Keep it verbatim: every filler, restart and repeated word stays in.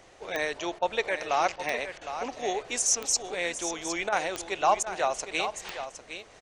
जो public at large हैं उनको इस जो योजना है उसके लाभ समझा सकें